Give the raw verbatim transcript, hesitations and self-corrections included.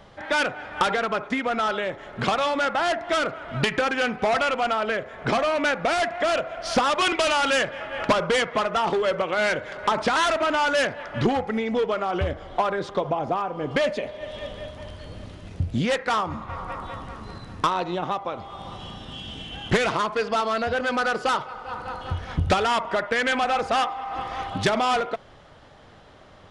कर अगरबत्ती बना ले, घरों में बैठकर डिटर्जेंट पाउडर बना ले, घरों में बैठकर साबुन बना ले, बेपर्दा हुए बगैर अचार बना ले, धूप नींबू बना ले और इसको बाजार में बेचे। ये काम आज यहां पर फिर हाफिज बाबा नगर में मदरसा, तालाब कट्टे में मदरसा, जमाल